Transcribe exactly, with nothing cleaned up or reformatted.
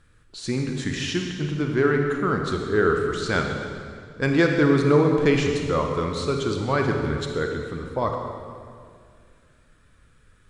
seemed to shoot into the very currents of air for scent, and yet there was no impatience about them such as might have been expected from the fox.